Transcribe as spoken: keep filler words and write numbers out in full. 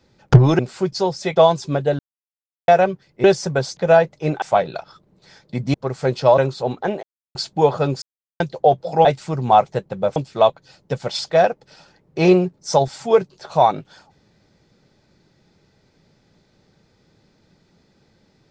Boere en voedselsekuriteitsmiddele beskerm en se beskikbaarheid en veilig. Die provinsiale om inentingspogings op gronduitvoermarkte te bevlak te verskerp en sal voortgaan